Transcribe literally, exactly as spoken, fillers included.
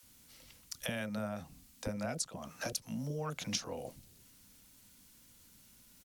And uh, then that's gone. That's more control.